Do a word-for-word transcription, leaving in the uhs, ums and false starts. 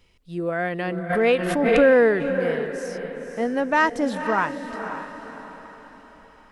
You are an ungrateful bird, miss, and the bat is right.